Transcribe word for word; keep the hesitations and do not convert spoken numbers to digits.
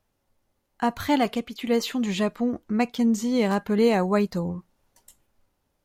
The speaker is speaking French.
Après la capitulation du Japon, Mackenzie est rappelé à Whitehall.